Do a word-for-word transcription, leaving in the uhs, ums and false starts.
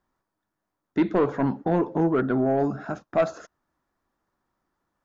People from all over the world have passed